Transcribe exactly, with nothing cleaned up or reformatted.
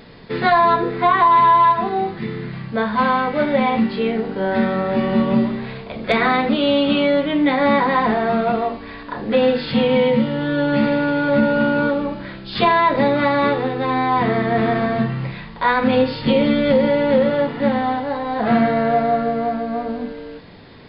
Somehow my heart will let you go, and I need you to know I miss you. Sha-la-la-la-la, I miss you.